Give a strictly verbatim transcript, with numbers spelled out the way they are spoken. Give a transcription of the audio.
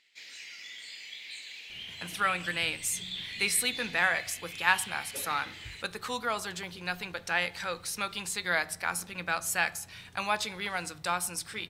and throwing grenades. They sleep in barracks with gas masks on, but the cool girls are drinking nothing but Diet Coke, smoking cigarettes, gossiping about sex, and watching reruns of Dawson's Creek